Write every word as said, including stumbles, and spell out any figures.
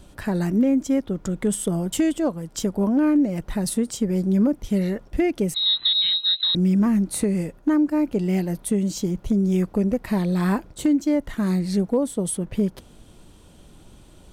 칼라 렌제도 조교소 추조의 지공안에 다수 집에 니모티를 표게 미만추 남가게 레라 준시 tinyi 군데 칼라 춘제 탄 리고 소소 폐기